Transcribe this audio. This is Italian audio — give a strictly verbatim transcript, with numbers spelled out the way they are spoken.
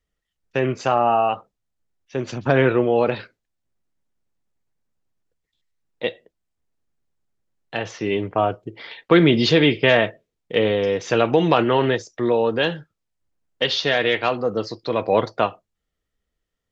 senza, senza fare il rumore. Eh, eh sì, infatti. Poi mi dicevi che eh, se la bomba non esplode, esce aria calda da sotto la porta.